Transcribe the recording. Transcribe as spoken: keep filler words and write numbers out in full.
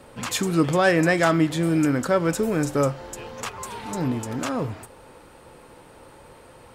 choose a play and they got me choosing in the cover two and stuff. I don't even know.